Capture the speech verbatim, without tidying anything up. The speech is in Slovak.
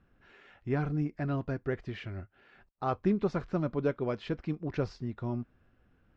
jarný en el pé Practitioner. A týmto sa chceme poďakovať všetkým účastníkom